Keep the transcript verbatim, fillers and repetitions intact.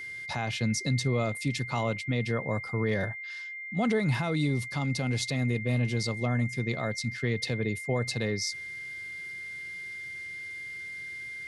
passions into a future college major or career. I'm wondering how you've come to understand the advantages of learning through the arts and creativity for today's